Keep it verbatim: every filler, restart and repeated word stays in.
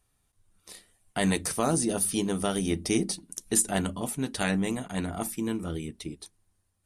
Eine quasi-affine Varietät ist eine offene Teilmenge einer affinen Varietät.